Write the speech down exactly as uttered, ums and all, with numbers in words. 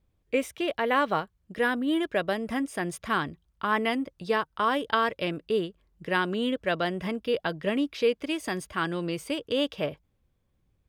इसके अलावा ग्रामीण प्रबंधन संस्थान, आनंद या आई आर एम ए ग्रामीण प्रबंधन के अग्रणी क्षेत्रीय संस्थानों में से एक है।